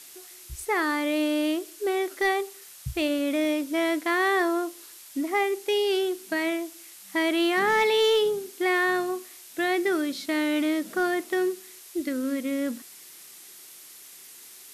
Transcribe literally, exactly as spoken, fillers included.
सारे मिलकर पेड़ लगाओ, धरती पर हरियाली लाओ, प्रदूषण को तुम दूर